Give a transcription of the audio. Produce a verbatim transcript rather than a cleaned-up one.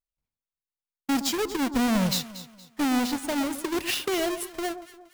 Ничего ты не понимаешь? Она же само совершенство.